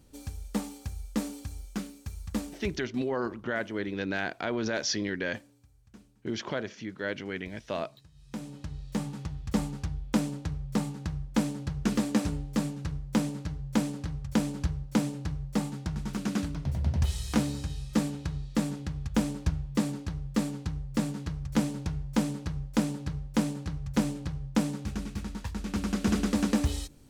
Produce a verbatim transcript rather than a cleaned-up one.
I think there's more graduating than that. I was at senior day. There was quite a few graduating, I thought.